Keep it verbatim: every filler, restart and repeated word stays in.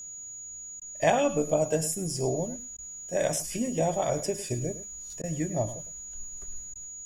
Erbe war dessen Sohn, der erst vier Jahre alte Philipp der Jüngere.